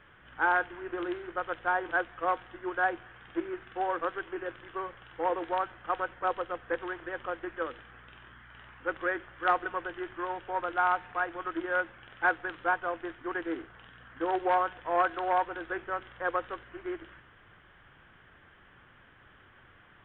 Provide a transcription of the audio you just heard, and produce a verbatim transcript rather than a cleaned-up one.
And we believe that the time has come to unite these four hundred million people for the one common purpose of bettering their condition. The great problem of the Negro for the last five hundred years has been that of disunity. No one or no organization ever succeeded